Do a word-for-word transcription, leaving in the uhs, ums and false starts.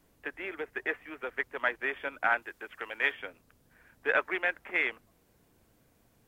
to deal with the issues of victimization and discrimination. The agreement came